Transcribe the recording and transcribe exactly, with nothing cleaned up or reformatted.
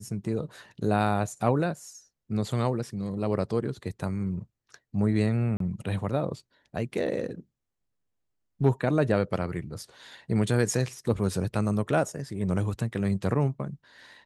sentido. Las aulas no son aulas, sino laboratorios que están muy bien resguardados. Hay que buscar la llave para abrirlos. Y muchas veces los profesores están dando clases y no les gustan que los interrumpan.